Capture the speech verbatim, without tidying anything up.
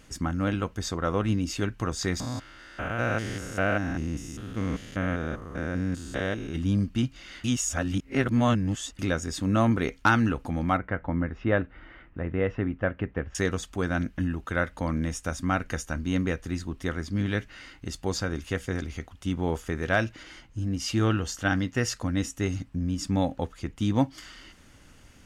Manuel López Obrador inició el proceso el I N P I y salieron siglas de su nombre, AMLO, como marca comercial. La idea es evitar que terceros puedan lucrar con estas marcas. También Beatriz Gutiérrez Müller, esposa del jefe del Ejecutivo Federal, inició los trámites con este mismo objetivo.